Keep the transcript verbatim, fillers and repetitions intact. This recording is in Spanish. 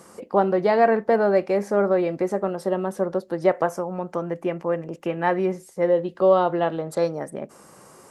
Cuando ya agarra el pedo de que es sordo y empieza a conocer a más sordos, pues ya pasó un montón de tiempo en el que nadie se dedicó a hablarle en señas, ni a